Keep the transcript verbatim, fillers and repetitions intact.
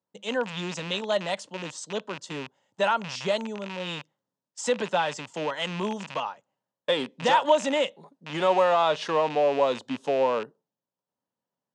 interviews and may let an expletive slip or two that I'm genuinely sympathizing for and moved by. Hey, that wasn't it. You know where uh, Sherrone Moore was before